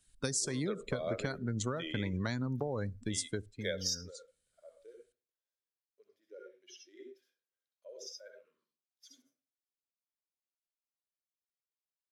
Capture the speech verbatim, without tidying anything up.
They say you've kept the captain's reckoning, man and boy, these fifteen years.